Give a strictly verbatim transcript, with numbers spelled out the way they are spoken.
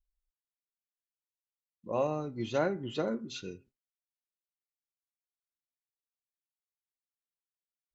Aa, güzel güzel bir şey.